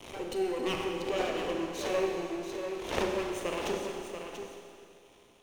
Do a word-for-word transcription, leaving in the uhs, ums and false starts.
I do, and I can get it, and show you, show you the ones that I just